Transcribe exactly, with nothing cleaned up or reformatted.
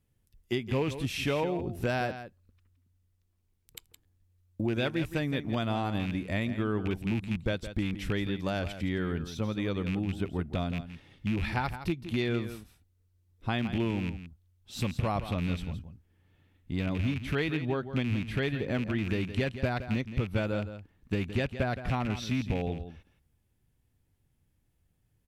it goes to show that with everything that went on and the anger with Mookie Betts being traded last year and some of the other moves that were done, you have to give Chaim Bloom some props on this one. You know, he traded Workman, he traded Embry, they get back Nick Pivetta, they get back Connor Siebold.